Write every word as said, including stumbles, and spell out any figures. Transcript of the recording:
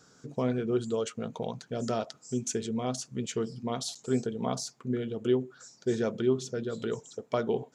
quarenta e dois dólares para minha conta. E a data, vinte e seis de março, vinte e oito de março, trinta de março, primeiro de abril, três de abril, sete de abril. Você pagou.